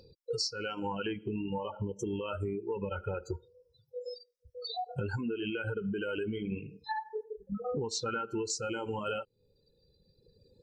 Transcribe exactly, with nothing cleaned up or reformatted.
السلام عليكم ورحمة الله وبركاته. الحمد لله رب العالمين والصلاة والسلام على